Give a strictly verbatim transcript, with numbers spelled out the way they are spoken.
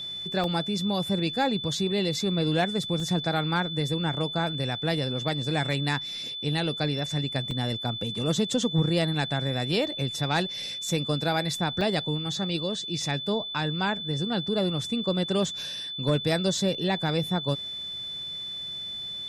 Traumatismo cervical y posible lesión medular después de saltar al mar desde una roca de la playa de los Baños de la Reina en la localidad alicantina del Campello. Los hechos ocurrían en la tarde de ayer. El chaval se encontraba en esta playa con unos amigos y saltó al mar desde una altura de unos cinco metros, golpeándose la cabeza con